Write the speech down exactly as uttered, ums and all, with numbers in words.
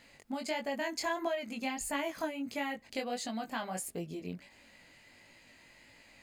مجدداً چند بار دیگر سعی خواهیم کرد که با شما تماس بگیریم.